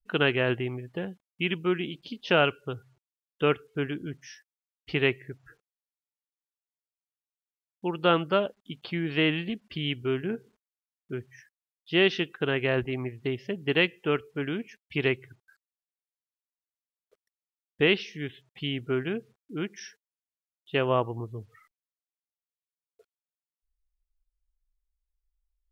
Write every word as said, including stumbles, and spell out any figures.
şıkkına geldiğimizde bir bölü iki çarpı dört bölü üç pi küp. Buradan da iki yüz elli pi bölü üç. C şıkkına geldiğimizde ise direkt dört bölü üç pi küp. beş yüz pi bölü üç cevabımız olur.